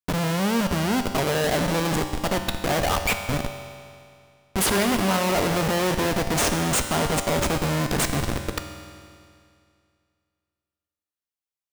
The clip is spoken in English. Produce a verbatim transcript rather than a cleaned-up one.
although admin is a product-led option. This variant model that was available with the Series five has also been discontinued.